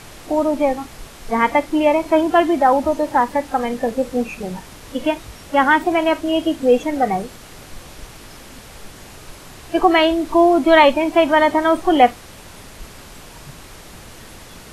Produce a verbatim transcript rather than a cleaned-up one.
Four हो जाएगा। जहाँ तक क्लियर है? कहीं पर भी डाउट हो तो साथ साथ कमेंट करके पूछ लेना, ठीक है। यहाँ से मैंने अपनी एक इक्वेशन बनाई। देखो मैं इनको जो राइट हैंड साइड वाला था ना उसको लेफ्ट